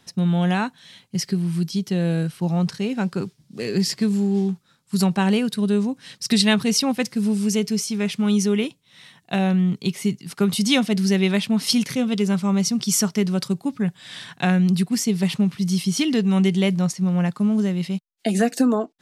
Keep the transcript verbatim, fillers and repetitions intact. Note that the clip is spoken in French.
ce moment-là? Est-ce que vous vous dites euh, faut rentrer? Enfin, que, est-ce que vous, vous en parlez autour de vous? Parce que j'ai l'impression en fait que vous vous êtes aussi vachement isolés euh, et que c'est, comme tu dis, en fait, vous avez vachement filtré en fait, les informations qui sortaient de votre couple. Euh, du coup, c'est vachement plus difficile de demander de l'aide dans ces moments-là. Comment vous avez fait? Exactement.